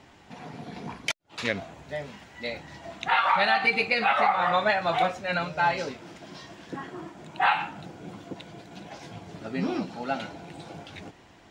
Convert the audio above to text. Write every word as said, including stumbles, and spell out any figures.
Yan. Hindi. Kaya natin tikim kasi mamaya mabas na naman tayo eh. Sabi mo, hmm. kulang ah.